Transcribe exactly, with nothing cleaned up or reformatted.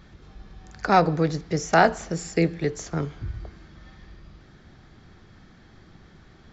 как будет писаться сыплется